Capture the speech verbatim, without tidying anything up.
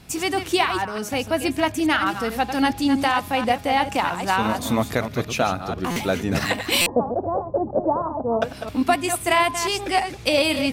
Ti vedo chiaro, sei quasi platinato, hai fatto una tinta fai da te a casa. Sono, sono accartocciato per il platinato. Un po' di stretching e il